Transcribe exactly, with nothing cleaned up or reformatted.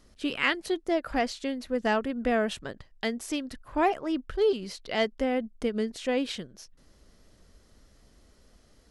She answered their questions without embarrassment, and seemed quietly pleased at their demonstrations.